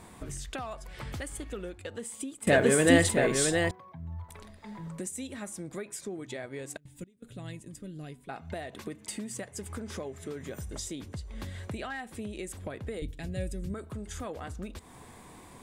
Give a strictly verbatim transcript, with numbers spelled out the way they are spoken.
Start, let's take a look at the seat at the seat space. The seat has some great storage areas and fully reclines into a lie flat bed with two sets of controls to adjust the seat. The I F E is quite big and there is a remote control as we